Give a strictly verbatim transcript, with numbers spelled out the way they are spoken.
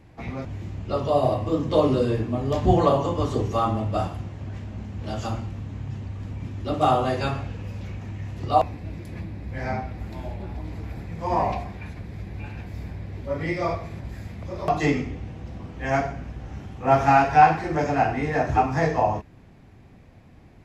แล้วก็เบื้องต้นเลยมันแล้วพวกเราก็ประสบความลำบากนะครับลำบากอะไรครับเรานะครับก็วันนี้ก็ก็ต้องจริงนะครับราคาก๊าซขึ้นไปขนาดนี้เนี่ยทำให้ต่อ